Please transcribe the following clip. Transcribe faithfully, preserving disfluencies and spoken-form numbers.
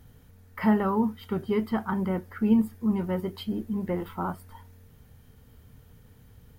Callow studierte an der Queen's University in Belfast.